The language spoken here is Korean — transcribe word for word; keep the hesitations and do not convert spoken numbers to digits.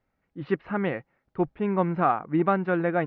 이십삼 일 도핑검사 위반 전례가